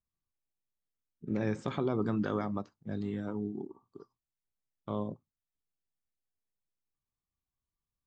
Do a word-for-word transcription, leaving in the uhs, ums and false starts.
لا، هي الصراحة اللعبة جامدة أوي عامة يعني و... اه